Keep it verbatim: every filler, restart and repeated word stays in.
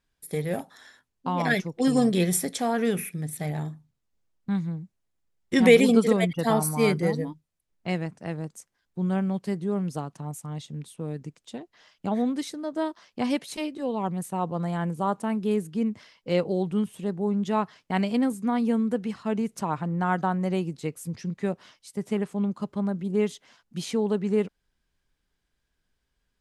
gösteriyor. Aa, Yani çok uygun iyi. gelirse çağırıyorsun mesela. Hı hı. Ya Uber'i burada da indirmeni önceden tavsiye vardı ama. ederim. Evet, evet. Bunları not ediyorum zaten sen şimdi söyledikçe. Ya onun dışında da ya hep şey diyorlar mesela bana, yani zaten gezgin e, olduğun süre boyunca yani en azından yanında bir harita, hani nereden nereye gideceksin. Çünkü işte telefonum kapanabilir, bir şey olabilir.